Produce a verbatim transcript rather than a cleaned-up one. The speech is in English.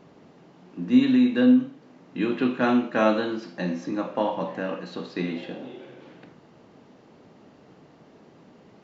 D'Leedon, Yio Chu Kang Gardens and Singapore Hotel Association.